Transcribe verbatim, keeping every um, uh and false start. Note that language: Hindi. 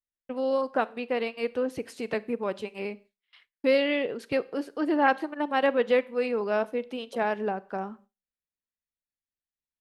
वो कम भी करेंगे तो सिक्सटी तक भी पहुंचेंगे। फिर उसके उस उस हिसाब से मतलब हमारा बजट वही होगा फिर तीन चार लाख का।